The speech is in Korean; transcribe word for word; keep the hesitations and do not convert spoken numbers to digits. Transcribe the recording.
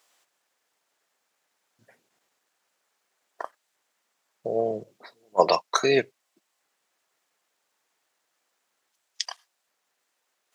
어 궁금하다. 그게